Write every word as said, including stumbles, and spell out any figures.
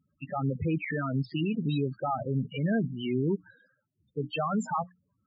On the Patreon feed, we have got an interview with Johns Hopkins